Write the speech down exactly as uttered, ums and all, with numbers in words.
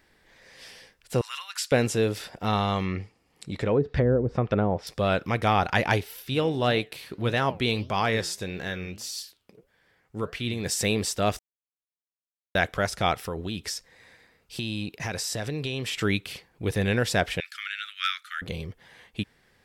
It's a little expensive. Um, you could always pair it with something else, but my God, I, I feel like without being biased and, and repeating the same stuff, Dak Prescott for weeks, he had a seven game streak with an interception coming into the wild card game. He